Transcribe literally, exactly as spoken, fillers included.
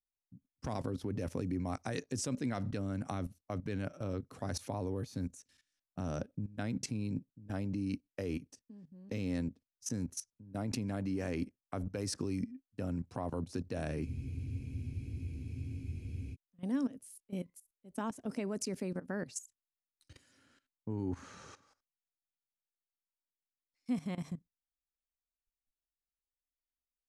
Proverbs would definitely be my, I, it's something I've done. I've, I've been a, a Christ follower since uh, nineteen ninety-eight. Mm-hmm. And since nineteen ninety-eight, I've basically done Proverbs a day. I know it's, it's, it's awesome. Okay. What's your favorite verse? Ooh.